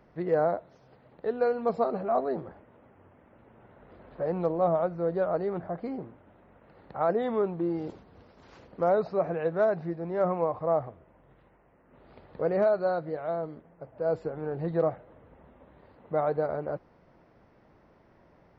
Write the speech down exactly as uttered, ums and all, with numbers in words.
فيها إلا للمصالح العظيمة، فإن الله عز وجل عليم حكيم، عليم بما يصلح العباد في دنياهم وأخراهم. ولهذا في عام التاسع من الهجرة بعد أن